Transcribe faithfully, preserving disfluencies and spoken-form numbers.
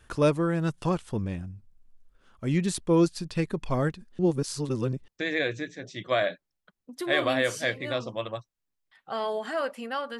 clever and a thoughtful man. Are you disposed to take a part? 对，这个这这奇怪。还有吗？还有还有听到什么的吗？呃，我还有听到的